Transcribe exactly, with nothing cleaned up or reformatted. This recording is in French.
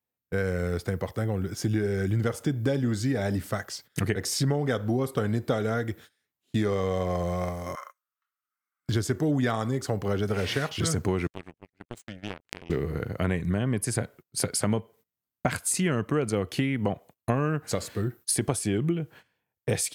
Euh, c'est important qu'on le... C'est le, l'université de Dalhousie à Halifax. Okay. Fait que Simon Gadebois, c'est un éthologue qui a... Je sais pas où il en est avec son projet de recherche. Je là. sais pas, j'ai pas, j'ai pas suivi là, euh, honnêtement, mais tu sais, ça, ça, ça m'a parti un peu à dire, OK, bon, un... Ça se peut. C'est possible. Est-ce